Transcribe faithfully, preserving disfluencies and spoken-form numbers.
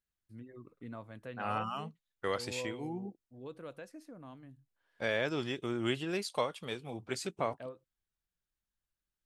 mil e noventa e Ah, nove. eu assisti o. O, o outro eu até esqueci o nome. É, do Li- o Ridley Scott mesmo, o principal. É o,